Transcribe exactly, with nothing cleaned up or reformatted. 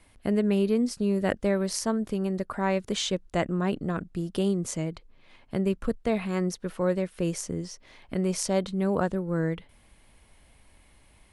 And the maidens knew that there was something in the cry of the ship that might not be gainsaid. And they put their hands before their faces, and they said no other word.